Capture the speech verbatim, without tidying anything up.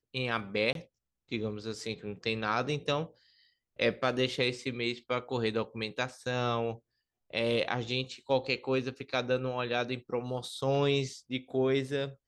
em aberto, digamos assim, que não tem nada, então é para deixar esse mês para correr documentação, é, a gente, qualquer coisa, ficar dando uma olhada em promoções de coisa